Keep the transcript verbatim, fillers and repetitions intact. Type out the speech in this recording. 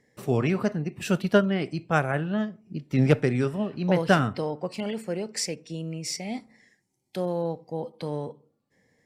Λεωφορείο είχα την εντύπωση ότι ήταν ή παράλληλα ή την ίδια περίοδο ή μετά. Όχι, το κόκκινο λεωφορείο ξεκίνησε το, το